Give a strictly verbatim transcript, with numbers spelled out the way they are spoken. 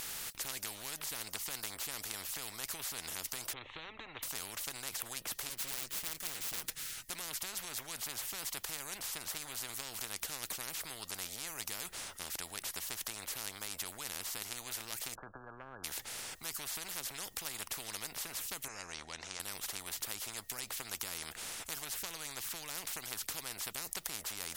Tiger Woods and defending champion Phil Mickelson have been confirmed in the field for next week's P G A Championship. The Masters was Woods' first appearance since he was involved in a car crash more than a year ago, after which the fifteen-time major winner said he was lucky to be alive. Mickelson has not played a tournament since February, when he announced he was taking a break from the game. It was following the fallout from his comments about the P G A